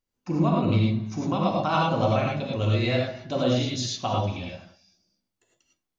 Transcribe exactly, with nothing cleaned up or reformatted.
Probablement formava part de la branca plebea de la gens Fàbia.